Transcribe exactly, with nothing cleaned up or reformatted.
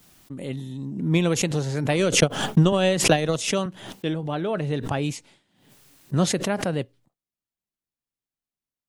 en mil novecientos sesenta y ocho no es la erosión de los valores del país. No se trata de